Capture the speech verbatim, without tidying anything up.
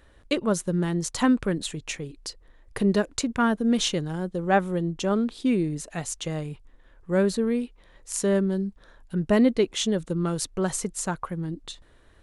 It was the men's temperance retreat, conducted by the missioner, the Reverend John Hughes, S J Rosary, sermon, and benediction of the Most Blessed Sacrament.